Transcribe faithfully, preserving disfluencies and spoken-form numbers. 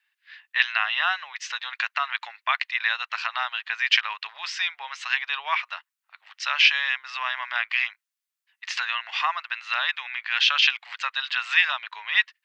אל-נעיין הוא אצטדיון קטן וקומפקטי ליד התחנה המרכזית של האוטובוסים בו משחקת אל-וחדה, הקבוצה שמזוהה עם המהגרים. אצטדיון מוחמד בן זייד הוא מגרשה של קבוצת אל-ג'זירה המקומית,